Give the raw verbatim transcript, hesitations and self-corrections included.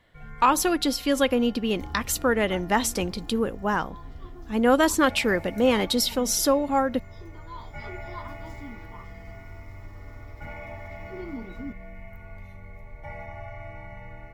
Also, it just feels like I need to be an expert at investing to do it well. I know that's not true, but man, it just feels so hard to...